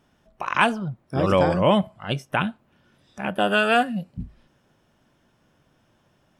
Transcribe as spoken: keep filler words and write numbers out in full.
Paz, lo ahí logró. Está. Ahí está. Ta, ta, ta, ta.